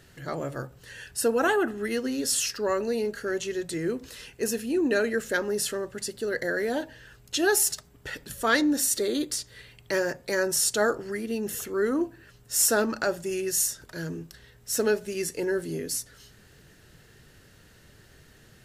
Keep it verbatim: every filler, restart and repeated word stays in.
however. So what I would really strongly encourage you to do is, if you know your family's from a particular area, just find the state and, and start reading through some of these um, some of these interviews.